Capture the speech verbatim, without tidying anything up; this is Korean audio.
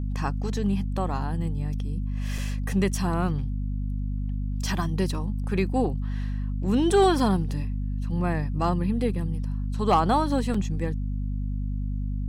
다 꾸준히 했더라는 이야기. 근데 참 잘 안 되죠. 그리고 운 좋은 사람들 정말 마음을 힘들게 합니다. 저도 아나운서 시험 준비할